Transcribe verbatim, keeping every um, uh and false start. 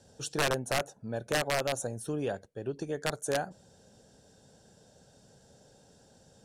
Industriarentzat merkeagoa da zainzuriak Perutik ekartzea